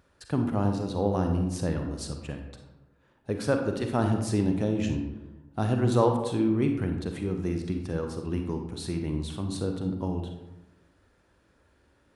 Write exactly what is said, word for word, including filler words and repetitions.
This comprises all I need say on the subject, except that if I had seen occasion, I had resolved to reprint a few of these details of legal proceedings from certain old